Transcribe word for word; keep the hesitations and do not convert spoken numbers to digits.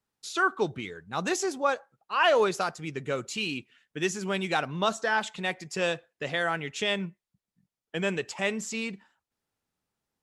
circle beard. Now, this is what I always thought to be the goatee, but this is when you got a mustache connected to the hair on your chin. And then the ten seed